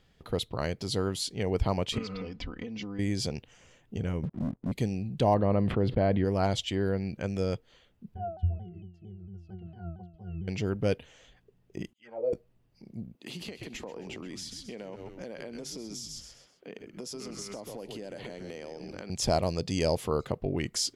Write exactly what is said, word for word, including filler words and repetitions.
Chris Bryant deserves, you know, with how much he's mm-hmm. played through injuries, and, you know, we can dog on him for his bad year last year, and, and the twenty eighteen in the second half was playing injured, but, you know, that he can't control injuries, you know, and, and this is, this isn't stuff like he had a hangnail and, and sat on the D L for a couple weeks.